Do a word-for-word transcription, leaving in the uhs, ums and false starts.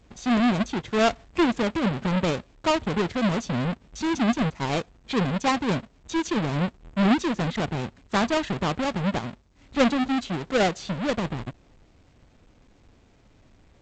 新能源汽车、绿色电力装备、高铁列车模型、新型建材、智能家电、机器人、云计算设备、杂交水稻标本等，认真听取各企业代表的